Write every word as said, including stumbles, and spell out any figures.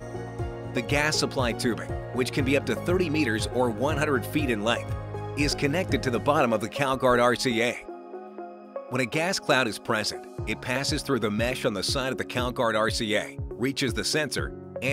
The gas supply tubing, which can be up to thirty meters or one hundred feet in length, is connected to the bottom of the CalGuard R C A. When a gas cloud is present, it passes through the mesh on the side of the CalGuard R C A, reaches the sensor,